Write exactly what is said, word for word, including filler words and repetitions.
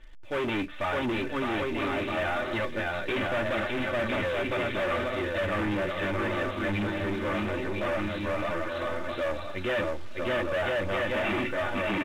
point eight five, point eight five, yeah, yep, yeah, eighty-five bucks, eighty-five bucks, eighty-five bucks, and already has generated many things on your so, again, again, again, again,